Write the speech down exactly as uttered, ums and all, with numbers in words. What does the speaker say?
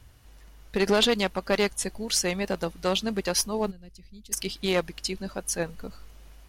Предложения по коррекции курса и методов должны быть основаны на технических и объективных оценках.